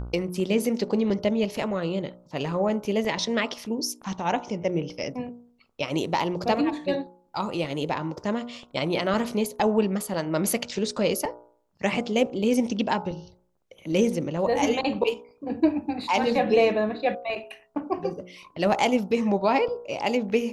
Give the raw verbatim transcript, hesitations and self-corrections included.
انت لازم تكوني منتميه لفئه معينه، فاللي هو انت لازم عشان معاكي فلوس هتعرفي تنتمي للفئه دي. مم. يعني بقى فدي المجتمع مشكلة. اه يعني بقى المجتمع، يعني انا اعرف ناس اول مثلا ما مسكت فلوس كويسه راحت لاب لازم تجيب ابل، لازم اللي هو لازم الف ماك ب بوك مش الف ماشية ب بلاب، أنا ماشية بماك. اللي هو الف ب موبايل، الف ب